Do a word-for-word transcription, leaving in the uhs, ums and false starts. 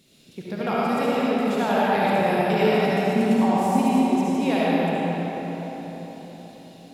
Jättebra. Så jag tänkte att vi ska köra ett, ett, ett avsnitt.